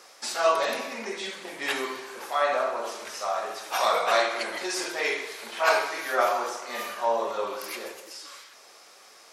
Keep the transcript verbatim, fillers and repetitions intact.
So anything that you can do to find out what's inside, it's fun, right? You anticipate and try to figure out what's in all of those gifts.